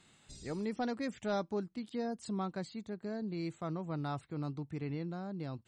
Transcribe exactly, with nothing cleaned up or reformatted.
Eo amin'ny fanehoakevitra politika tsy mankasitraka ny fanaovana fikonan-doam-pirenena ny